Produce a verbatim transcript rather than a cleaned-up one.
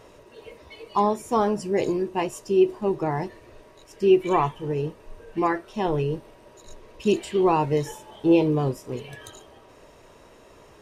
All songs written by Steve Hogarth, Steve Rothery, Mark Kelly, Pete Trewavas, Ian Mosley.